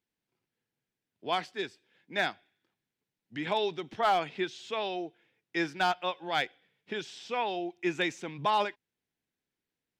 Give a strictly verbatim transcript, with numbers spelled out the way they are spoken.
Watch this. Now, behold the proud, his soul is not upright. His soul is a symbolic